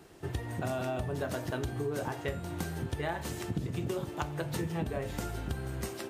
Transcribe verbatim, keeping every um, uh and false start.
uh, mendapatkan Google AdSense. Ya, begitulah part kecilnya guys.